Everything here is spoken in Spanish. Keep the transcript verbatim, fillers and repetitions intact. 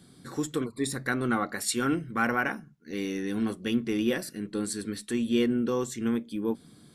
Justo me estoy sacando una vacación bárbara eh, de unos veinte días, entonces me estoy yendo, si no me equivoco.